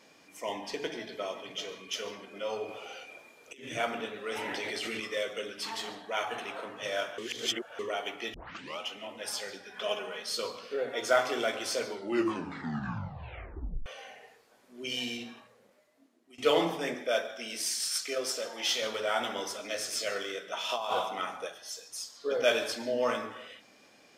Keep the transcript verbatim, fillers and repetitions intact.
from typically developing children, children with no impairment in arithmetic is really their ability to rapidly compare Arabic digits, and not necessarily the dot array. So right. exactly like you said, what we're we we don't think that these skills that we share with animals are necessarily at the heart of math deficits, right. but that it's more in